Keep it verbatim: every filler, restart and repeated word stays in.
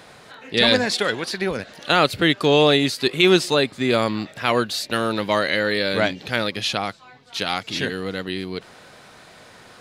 Yeah. Tell me that story. What's the deal with it? Oh, it's pretty cool. He used to. He was like the um, Howard Stern of our area, right. and kind of like a shock jockey sure. or whatever you would.